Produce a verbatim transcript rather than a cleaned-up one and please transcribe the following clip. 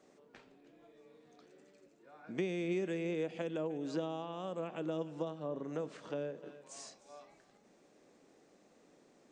بريح الأوزار على الظهر نفخت